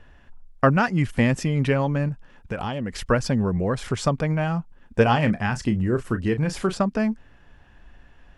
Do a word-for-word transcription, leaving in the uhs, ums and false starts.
Are not you fancying, gentlemen, that I am expressing remorse for something now? That I am asking your forgiveness for something?